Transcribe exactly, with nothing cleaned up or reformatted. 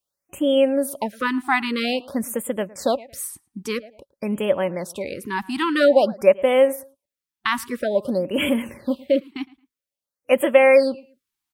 Teens, a fun Friday night consisted of chips, dip, and Dateline mysteries. Now, if you don't know what dip is, ask your fellow Canadian. It's a very